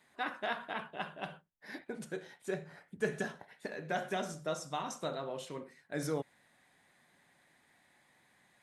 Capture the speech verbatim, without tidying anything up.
Das, das, das war's dann aber auch schon. Also,